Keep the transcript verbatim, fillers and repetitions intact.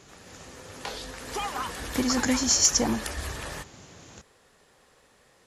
Перезагрузи систему.